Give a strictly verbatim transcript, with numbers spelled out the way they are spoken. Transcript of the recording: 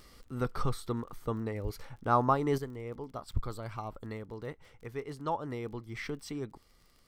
the custom thumbnails. Now mine is enabled, that's because I have enabled it. If it is not enabled, you should see a